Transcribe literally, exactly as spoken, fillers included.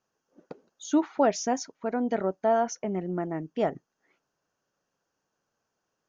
Sus fuerzas fueron derrotadas en el manantial.